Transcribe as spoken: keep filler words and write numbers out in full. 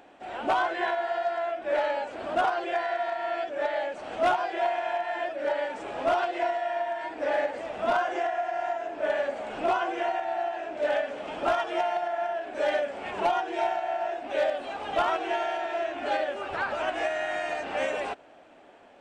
¡Valientes! ¡Valientes! ¡Valientes! ¡Valientes! ¡Valientes! ¡Valientes! ¡Valientes! ¡Valientes! ¡Valientes!